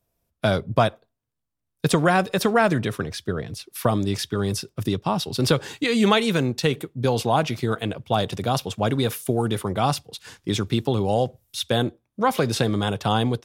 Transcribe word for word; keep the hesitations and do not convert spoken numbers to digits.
Uh, but it's a rather it's a rather different experience from the experience of the apostles. And so you, you might even take Bill's logic here and apply it to the Gospels. Why do we have four different Gospels? These are people who all spent roughly the same amount of time with